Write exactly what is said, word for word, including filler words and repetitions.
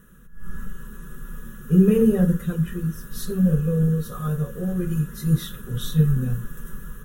In many other countries, similar laws either already exist or soon will.